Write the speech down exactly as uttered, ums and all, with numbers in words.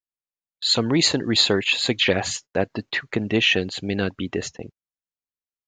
Some recent research suggests that the two conditions may not be distinct.